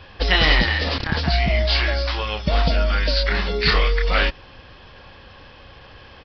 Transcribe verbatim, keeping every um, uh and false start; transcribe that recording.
ten.